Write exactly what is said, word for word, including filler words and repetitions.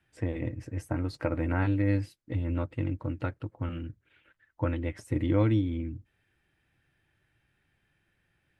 Se, están los cardenales, eh, no tienen contacto con, con el exterior y,